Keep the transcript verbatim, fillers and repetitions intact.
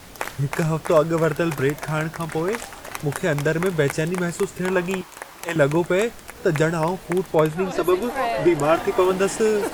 हिकु हफ़्तो अॻु वरितल ब्रेड खाइण खां पोइ मूंखे अंदर में बेचैनी महसूसु थियण लॻी ऐं लॻो पिए त ॼणु आउं फूड पॉइज़निंग सबबु बीमार थी पवंदसि।